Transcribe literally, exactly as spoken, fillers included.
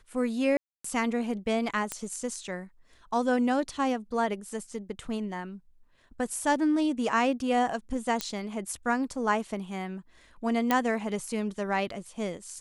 For years, Sandra had been as his sister, although no tie of blood existed between them. But suddenly the idea of possession had sprung to life in him when another had assumed the right as his.